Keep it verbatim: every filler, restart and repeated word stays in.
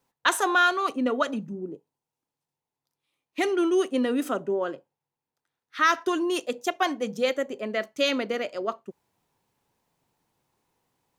asamanu ina waɗi duule hendu ndu ina wifa doole haa tolni e capanɗe jeetati e nder temedere e waktu